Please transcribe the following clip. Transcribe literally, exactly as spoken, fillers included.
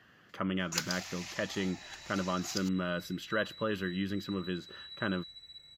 coming out of the backfield, catching kind of on some uh, some stretch plays or using some of his kind of